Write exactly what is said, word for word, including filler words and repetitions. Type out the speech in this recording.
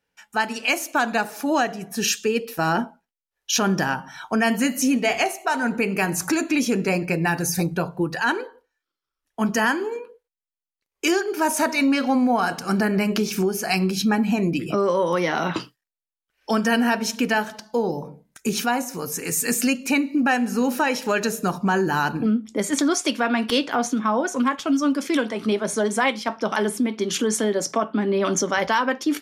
war die S-Bahn davor, die zu spät war, schon da. Und dann sitze ich in der S-Bahn und bin ganz glücklich und denke, na, das fängt doch gut an. Und dann, irgendwas hat in mir rumort. Und dann denke ich, wo ist eigentlich mein Handy? Oh, oh ja. Und dann habe ich gedacht, oh, ich weiß, wo es ist. Es liegt hinten beim Sofa, ich wollte es noch mal laden. Das ist lustig, weil man geht aus dem Haus und hat schon so ein Gefühl und denkt, nee, was soll sein? Ich habe doch alles mit, den Schlüssel, das Portemonnaie und so weiter. Aber tief